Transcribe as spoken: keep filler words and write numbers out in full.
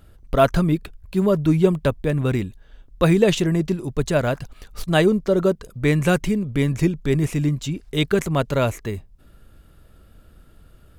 प्राथमिक किंवा दुय्यम टप्प्यांवरील पहिल्या श्रेणीतील उपचारात स्नायूंतर्गत बेन्झाथीन बेन्झील पेनिसिलिनची एकच मात्रा असते.